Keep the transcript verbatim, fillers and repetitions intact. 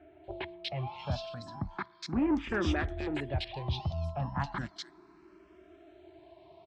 and stress-free. We ensure maximum deductions and accuracy.